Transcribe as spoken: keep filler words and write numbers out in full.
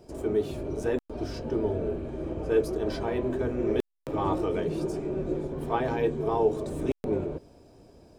für mich Selbstbestimmung, selbst entscheiden können, Mitspracherecht. Freiheit braucht Frieden.